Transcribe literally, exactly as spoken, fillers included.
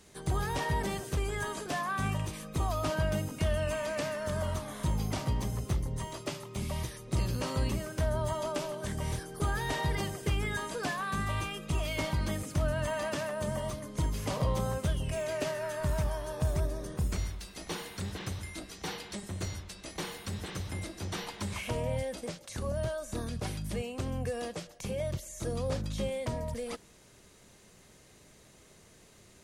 What it feels like for a girl. Do you know what it feels like in this world for a girl? Hair that twirls on fingertips so gently.